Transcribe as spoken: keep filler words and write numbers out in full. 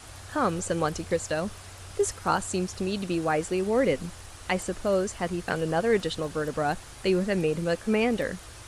"Come," said Monte Cristo, "this cross seems to me to be wisely awarded. I suppose, had he found another additional vertebra, they would have made him a commander."